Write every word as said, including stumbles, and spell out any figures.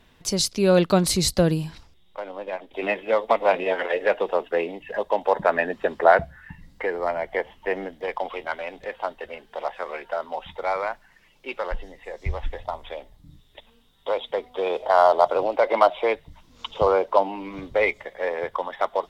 gestió el consistori? Bueno, mira, en primer lloc m'agradaria agrair a tots els veïns el comportament exemplar que durant aquest temps de confinament estan tenint, per la solidaritat mostrada i per les iniciatives que estan fent. Respecte a la pregunta que m'has fet sobre com veig, eh, com està